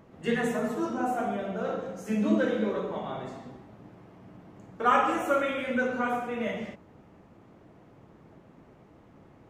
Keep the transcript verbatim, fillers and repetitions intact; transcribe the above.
જેને સંસ્કૃત ભાષાની અંદર સિંધુ તરીકે ઓળખવામાં આવે છે. પ્રાચીન સમયની અંદર ખાસ કરીને